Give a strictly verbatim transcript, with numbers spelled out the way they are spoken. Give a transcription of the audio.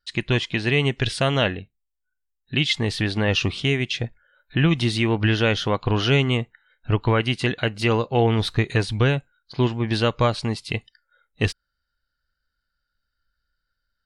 точки зрения персоналей. Личная связная Шухевича, люди из его ближайшего окружения, руководитель отдела Оуновской эс бэ, службы безопасности,